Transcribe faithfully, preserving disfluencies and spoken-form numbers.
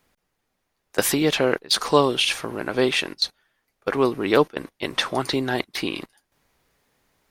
The theatre is closed for renovations, but will reopen in twenty nineteen.